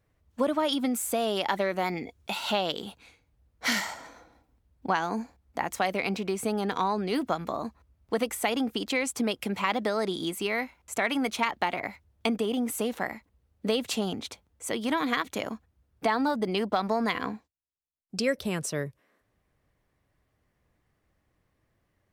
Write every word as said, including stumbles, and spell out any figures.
What do I even say other than, hey? Well, that's why they're introducing an all-new Bumble, with exciting features to make compatibility easier, starting the chat better, and dating safer. They've changed, so you don't have to. Download the new Bumble now. Dear Cancer,